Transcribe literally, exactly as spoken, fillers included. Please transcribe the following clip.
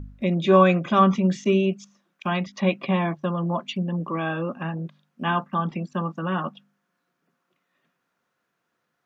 enjoying planting seeds, trying to take care of them and watching them grow, and now planting some of them out.